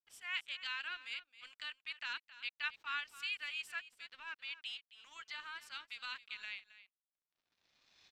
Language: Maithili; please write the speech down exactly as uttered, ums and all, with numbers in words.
ग्यारह में उनकर पिता एकटा फारसी रईसक विधवा बेटी नूरजहां सँ विवाह केलनि।